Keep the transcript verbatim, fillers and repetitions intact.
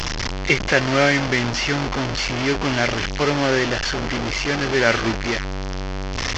Esta nueva invención coincidió con la reforma de las subdivisiones de la rupia.